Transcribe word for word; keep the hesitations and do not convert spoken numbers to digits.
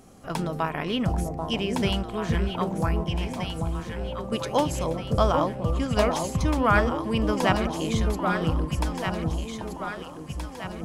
of Novara Linux. It is the inclusion of Wine, which also allows users to run Windows applications on Linux.